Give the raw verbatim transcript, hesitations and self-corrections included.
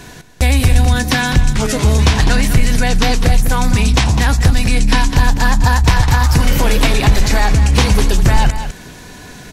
Can't hit it one time, multiple. I know you see this red, red, red on me. Now come and get high, high, high, high, high. twenty, forty, eighty out the trap. Hit it with the rap.